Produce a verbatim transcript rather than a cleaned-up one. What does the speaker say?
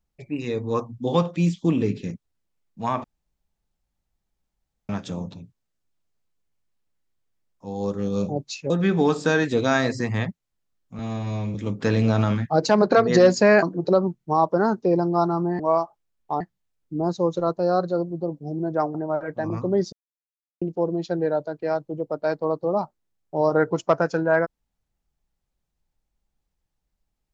भी है, बहुत बहुत पीसफुल लेक है, वहां पे जाना चाहो तो। और अच्छा। और भी बहुत सारी जगह ऐसे हैं, अ, मतलब तेलंगाना में। अच्छा मतलब मेन। जैसे मतलब वहां पे ना तेलंगाना में हुआ। आ- मैं सोच रहा था यार जब उधर घूमने जाऊंगे वाले टाइम में तो हाँ, मैं इस इन्फॉर्मेशन ले रहा था कि यार तुझे पता है थोड़ा थोड़ा और कुछ पता चल जाएगा।